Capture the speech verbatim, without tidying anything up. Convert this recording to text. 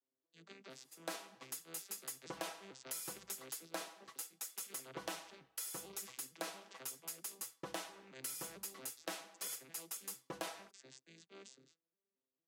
Access these verses.